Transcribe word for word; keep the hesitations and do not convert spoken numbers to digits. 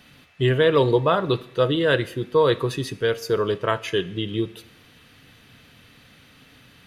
Il re longobardo tuttavia rifiutò e così si persero le tracce di Liut.